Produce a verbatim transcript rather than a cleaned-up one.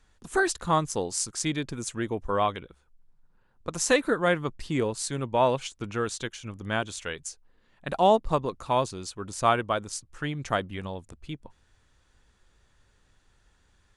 The first consuls succeeded to this regal prerogative, but the sacred right of appeal soon abolished the jurisdiction of the magistrates, and all public causes were decided by the supreme tribunal of the people.